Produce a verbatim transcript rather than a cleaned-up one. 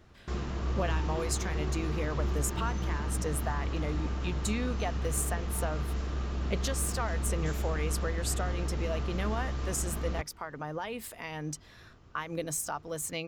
What I'm always trying to do here with this podcast is that, you know, you, you do get this sense of, it just starts in your forties where you're starting to be like, you know what, this is the next part of my life, and I'm going to stop listening